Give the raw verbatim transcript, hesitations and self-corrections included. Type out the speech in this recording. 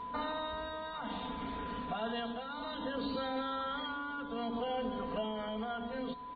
قد قامت الصلاة قد قامت الصلاة